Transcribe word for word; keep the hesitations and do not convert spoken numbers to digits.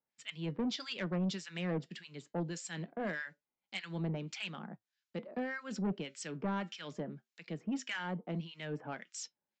and he eventually arranges a marriage between his oldest son, Ur, and a woman named Tamar. But Ur was wicked, so God kills him, because he's God and he knows hearts.